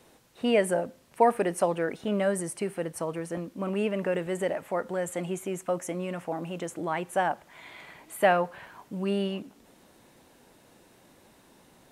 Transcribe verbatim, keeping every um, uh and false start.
he is a four-footed soldier, he knows his two-footed soldiers, and when we even go to visit at Fort Bliss and he sees folks in uniform, he just lights up. So we